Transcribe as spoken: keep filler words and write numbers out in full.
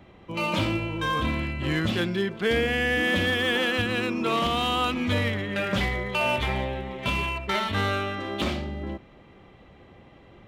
You can depend on me.